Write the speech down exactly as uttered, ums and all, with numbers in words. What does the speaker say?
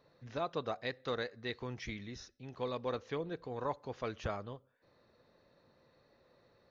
Realizzato da Ettore De Concilis in collaborazione con Rocco Falciano.